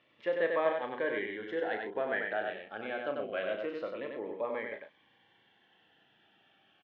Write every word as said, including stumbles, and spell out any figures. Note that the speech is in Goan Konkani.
च्या तेंपार आमकां रेडिओचेर आयकुपा मेळटालें आनी आतां मोबायलाचेर सगळें पळोवपा मेळटा.